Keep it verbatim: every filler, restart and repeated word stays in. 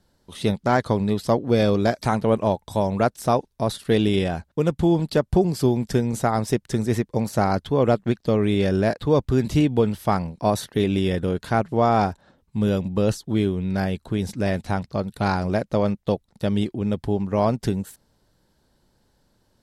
เฉียงใต้ของนิวเซาท์เวลส์และทางตะวันออกของรัฐเซาท์ออสเตรเลียอุณหภูมิจะพุ่งสูงถึง สามสิบถึงสี่สิบ องศาทั่วรัฐวิกตอเรียและทั่วพื้นที่บนฝั่งออสเตรเลียโดยคาดว่าเมืองเบิร์สวิลล์ในควีนส์แลนด์ทางตอนกลางและตะวันตกจะมีอุณหภูมิร้อนถึง